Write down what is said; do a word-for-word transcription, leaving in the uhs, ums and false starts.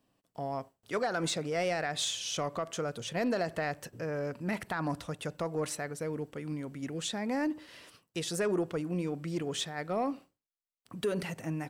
A jogállamisági eljárással kapcsolatos rendeletet ö, megtámadhatja a tagország az Európai Unió bíróságán, és az Európai Unió bírósága dönthet ennek